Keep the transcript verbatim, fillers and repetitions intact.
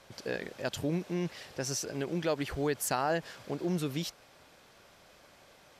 äh, ertrunken. Das ist eine unglaublich hohe Zahl und umso wichtiger